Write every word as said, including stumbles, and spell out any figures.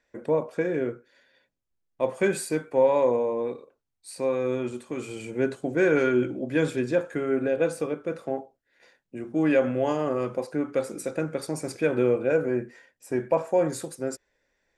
sais pas, après, heu, après je sais pas, heu, ça je trou je je vais trouver, heu, ou bien je vais dire que les rêves se répéteront. Du coup, il y a moins, heu, parce que pers certaines personnes s'inspirent de rêves et c'est parfois une source d'inspiration.